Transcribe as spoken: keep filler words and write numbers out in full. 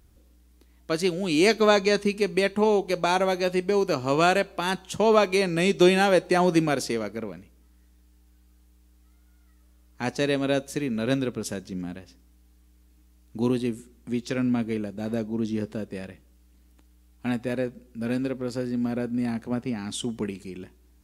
પછી હું એક વાગ્યાથી કે બેઠો કે બાર વાગ્યાથી બેવું તો સવારે પાંચ છ વાગે નહીં ધોઈને આવે ત્યાં સુધી મારે સેવા કરવાની. આચાર્ય મહારાજ શ્રી નરેન્દ્ર પ્રસાદજી મહારાજ ગુરુજી વિચરણમાં ગયેલા, દાદા ગુરુજી હતા ત્યારે, અને ત્યારે નરેન્દ્ર પ્રસાદજી મહારાજની આંખમાંથી આંસુ પડી ગયેલા.